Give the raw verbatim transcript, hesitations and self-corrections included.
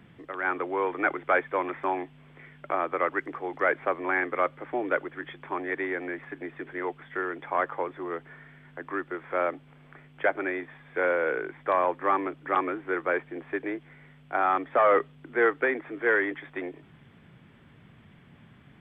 around the world, and that was based on a song uh, that I'd written called Great Southern Land, but I performed that with Richard Tognetti and the Sydney Symphony Orchestra and Tai Kos, who were a group of um, Japanese-style uh, drum, drummers that are based in Sydney. Um, so there have been some very interesting